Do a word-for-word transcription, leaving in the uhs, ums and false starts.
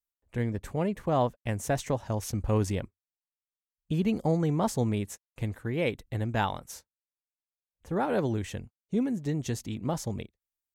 during the twenty twelve Ancestral Health Symposium. Eating only muscle meats can create an imbalance. Throughout evolution, humans didn't just eat muscle meat.